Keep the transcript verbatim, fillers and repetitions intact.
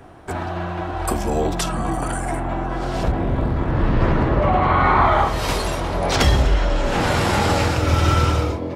of all time.